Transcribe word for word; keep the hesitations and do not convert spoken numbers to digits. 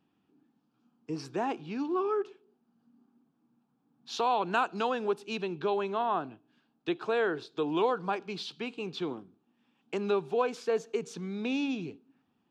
Is that you, Lord? Saul, not knowing what's even going on, declares the Lord might be speaking to him. And the voice says, it's me.